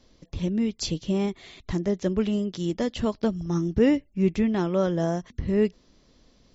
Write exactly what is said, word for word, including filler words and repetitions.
대무 지ken 단다 점불링기 더 촉더 망부 유주나로라 벽